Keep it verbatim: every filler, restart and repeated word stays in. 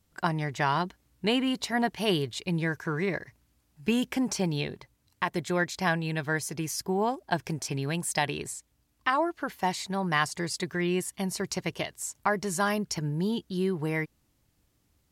on your job, maybe turn a page in your career. Be continued at the Georgetown University School of Continuing Studies. Our professional master's degrees and certificates are designed to meet you where